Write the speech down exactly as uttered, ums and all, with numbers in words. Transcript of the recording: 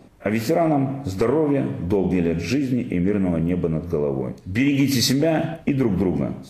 А ветеранам здоровья, долгих лет жизни и мирного неба над головой. Берегите себя и друг друга.